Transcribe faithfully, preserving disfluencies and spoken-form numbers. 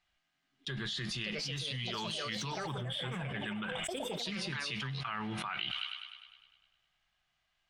这个世界也许有许多不同时代的人们，深陷其中而无法离开。